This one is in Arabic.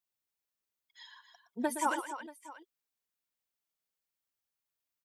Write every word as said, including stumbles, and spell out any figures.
بس هقول